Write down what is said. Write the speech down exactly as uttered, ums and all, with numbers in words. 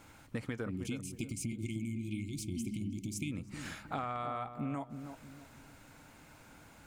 Nech mi to jenom říct. Tak asi v rovnou mluví hlasů, s takým byl to stejný. Uh, no,